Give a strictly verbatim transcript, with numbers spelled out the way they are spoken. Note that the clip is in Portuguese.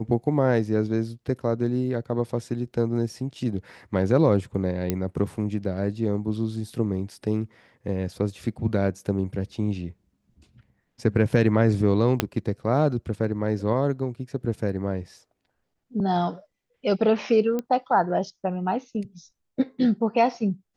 um pouco mais, e às vezes o teclado ele acaba facilitando nesse sentido. Mas é lógico, né? Aí na profundidade, ambos os instrumentos têm eh, suas dificuldades também para atingir. Você prefere mais violão do que teclado? Prefere mais órgão? O que que você prefere mais? Não, eu prefiro o teclado, eu acho que para mim é mais simples. Porque assim,